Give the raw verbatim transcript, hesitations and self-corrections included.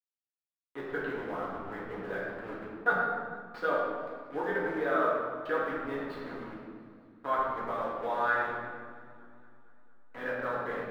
It took him a while to bring into that conclusion. So, we're going to be uh, jumping into talking about why N F L fans